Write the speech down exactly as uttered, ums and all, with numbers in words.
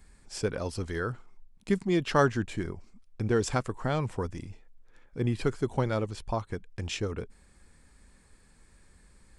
said Elzevir. "Give me a charge or two, and there is half a crown for thee." And he took the coin out of his pocket and showed it.